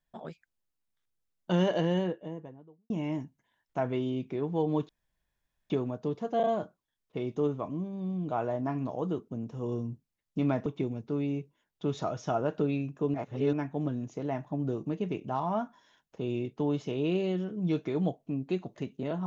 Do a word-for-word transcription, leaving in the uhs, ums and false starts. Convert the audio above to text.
Nội. Ê, ê, ê, bà nói đúng nha. Tại vì kiểu vô môi trường mà tôi thích á, thì tôi vẫn gọi là năng nổ được bình thường. Nhưng mà môi trường mà tôi tôi sợ sợ đó, tôi tôi ngại khả năng của mình sẽ làm không được mấy cái việc đó. Thì tôi sẽ như kiểu một cái cục thịt vậy đó,